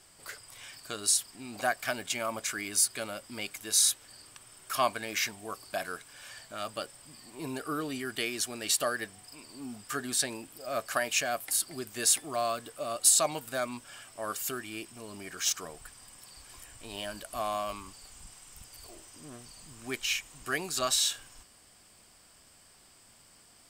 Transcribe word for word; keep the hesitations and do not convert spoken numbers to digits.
because that kind of geometry is going to make this combination work better. Uh, but in the earlier days when they started producing uh, crankshafts with this rod, uh, some of them are thirty-eight millimeter stroke. And um, which brings us